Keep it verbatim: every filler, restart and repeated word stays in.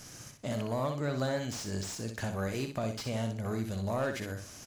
and longer lenses that cover eight by ten or even larger